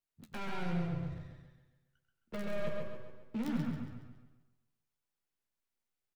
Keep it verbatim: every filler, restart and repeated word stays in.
Um, but, yeah.